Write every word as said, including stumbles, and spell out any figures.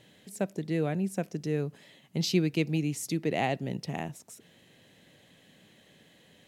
Stuff to do. I need stuff to do. And she would give me these stupid admin tasks.